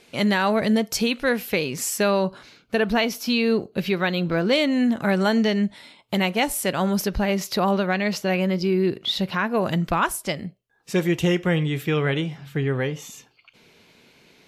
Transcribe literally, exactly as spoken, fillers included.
And now we're in the taper phase. So that applies to you if you're running Berlin or London. And I guess it almost applies to all the runners that are going to do Chicago and Boston. So if you're tapering, do you feel ready for your race?